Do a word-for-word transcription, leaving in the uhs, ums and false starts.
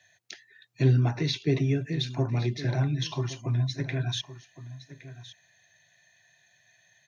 En el mateix període es formalitzaran les corresponents declaracions.